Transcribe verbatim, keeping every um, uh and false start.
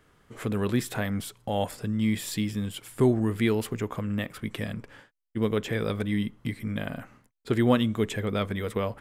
for the release times of the new season's full reveals, which will come next weekend. If you want to go check out that video, you, you can, uh, so if you want, you can go check out that video as well.